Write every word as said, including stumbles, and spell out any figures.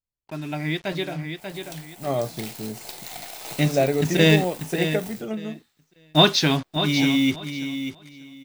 Cuando las gaviotas lloran, las gaviotas lloran, las gaviotas. No, sí, sí. Es largo, ese, tiene como ese, seis capítulos, ¿no? Ocho, ocho, y, ocho, y, ocho.